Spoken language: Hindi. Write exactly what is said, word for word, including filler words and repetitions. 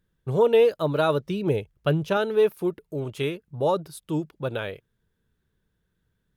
उन्होंने अमरावती में पंचानवे फ़ुट ऊंचे बौद्ध स्तूप बनाए।